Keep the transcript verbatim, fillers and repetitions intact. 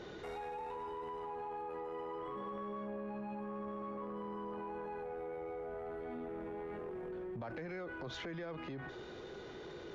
බටහිර ඔස්ට්‍රේලියාව කියපු